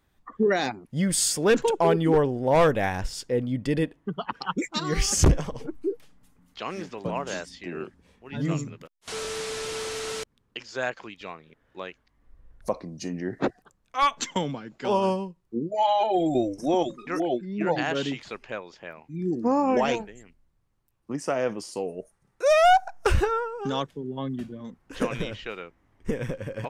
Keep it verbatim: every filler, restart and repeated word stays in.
crap. You slipped on your lard ass and you did it yourself. Johnny's the lard ass here. What are you I talking mean... about? Exactly, Johnny. Like, fucking ginger. Oh, oh my god. Oh. Whoa, whoa, your, whoa. Your ass buddy. cheeks are pale as hell. You oh, white. Damn. At least I have a soul. Not for long, you don't. Johnny, shut up.